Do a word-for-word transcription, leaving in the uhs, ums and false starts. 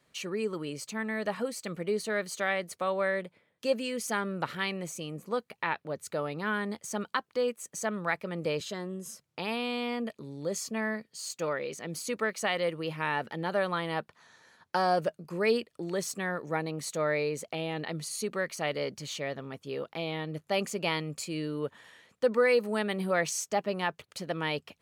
Cherie Louise Turner, the host and producer of Strides Forward, give you some behind-the-scenes look at what's going on, some updates, some recommendations, and listener stories. I'm super excited. We have another lineup of great listener running stories, and I'm super excited to share them with you. And thanks again to the brave women who are stepping up to the mic